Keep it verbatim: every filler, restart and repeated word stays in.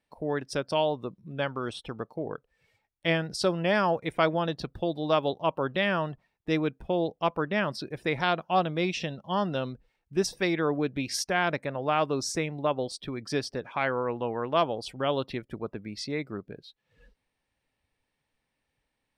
chord. It sets all of the members to record. And so now if I wanted to pull the level up or down, they would pull up or down. So if they had automation on them, this fader would be static and allow those same levels to exist at higher or lower levels relative to what the V C A group is.